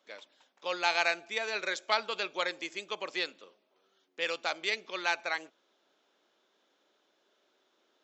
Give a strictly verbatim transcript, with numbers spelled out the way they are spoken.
con la garantía del respaldo del cuarenta y cinco por ciento, pero también con la tranquilidad